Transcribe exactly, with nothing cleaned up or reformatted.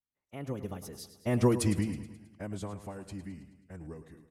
Android devices, Android T V, Amazon Fire T V, and Roku.